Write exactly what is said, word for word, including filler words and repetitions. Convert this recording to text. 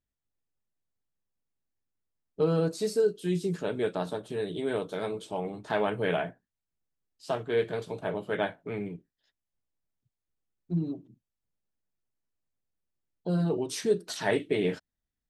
呃，其实最近可能没有打算去那里，因为我刚刚从台湾回来，上个月刚从台湾回来。嗯嗯，呃，我去台北